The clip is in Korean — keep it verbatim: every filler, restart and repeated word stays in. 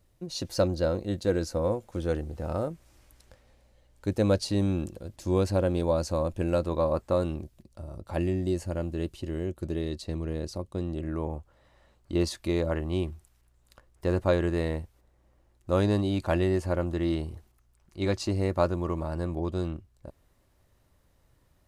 십삼 장 일 절에서 구 절입니다. 그때 마침 두어 사람이 와서 빌라도가 어떤 갈릴리 사람들의 피를 그들의 제물에 섞은 일로 예수께 아뢰니 대답하여 이르되 너희는 이 갈릴리 사람들이 이같이 해 받음으로 많은 모든